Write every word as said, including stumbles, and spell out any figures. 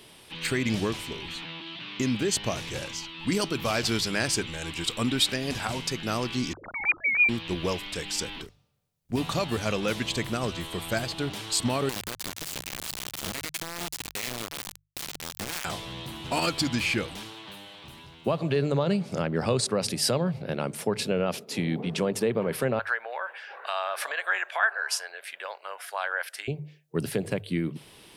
trading workflows. In this podcast, we help advisors and asset managers understand how technology is the wealth tech sector. We'll cover how to leverage technology for faster, smarter. Now, on to the show. Welcome to In the Money. I'm your host, Rusty Sommer, and I'm fortunate enough to be joined today by my friend Andre Moore uh, from Integrated Partners. And if you don't know Flyer F T, we're the fintech you